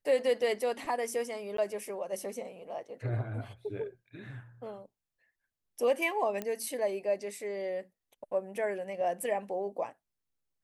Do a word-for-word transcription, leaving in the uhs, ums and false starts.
对对对，就他的休闲娱乐就是我的休闲娱乐，就这种。是，嗯，昨天我们就去了一个，就是我们这儿的那个自然博物馆。